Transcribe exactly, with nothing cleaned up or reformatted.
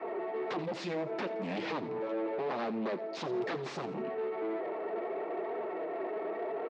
今朝不與恨，萬物總更新。